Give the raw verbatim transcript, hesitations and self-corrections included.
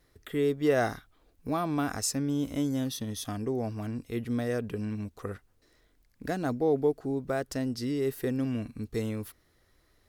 kakra bi a wɔamma asɛm yi anya nsunsuando wɔ wɔn adwumayɛ do no mu kor. Ghana bɔɔl bɔkuo baatan G A F no mu mpanyinfo